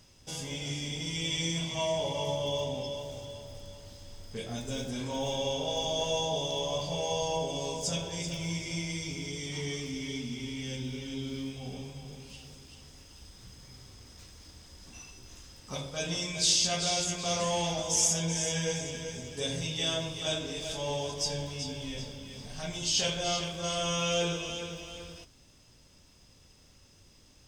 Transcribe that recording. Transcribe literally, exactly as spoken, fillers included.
فيها بعدد ما أحاط به علمك. اولین شب از مراسم دهی اول فاطمیه، همین شب اول